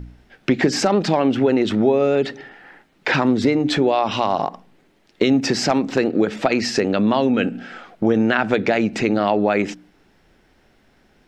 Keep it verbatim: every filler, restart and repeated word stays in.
Because sometimes when his word comes into our heart, into something we're facing, a moment we're navigating our way through,